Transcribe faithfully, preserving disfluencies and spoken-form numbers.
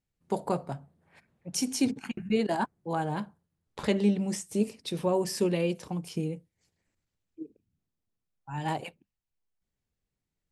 Pourquoi pas? Une petite île privée là, voilà, près de l'île Moustique, tu vois, au soleil, tranquille. Voilà.